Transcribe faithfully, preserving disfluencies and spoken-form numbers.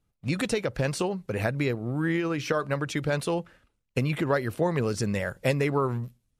You could take a pencil, but it had to be a really sharp number two pencil, and you could write your formulas in there. And they were